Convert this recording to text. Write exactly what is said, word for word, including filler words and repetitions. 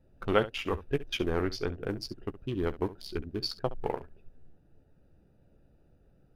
Collection of dictionaries and encyclopedia books in this cupboard.